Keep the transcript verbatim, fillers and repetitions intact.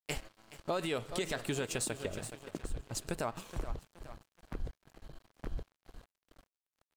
Oddio, chi è che ha chiuso l'accesso a chiave? Aspetta, ma...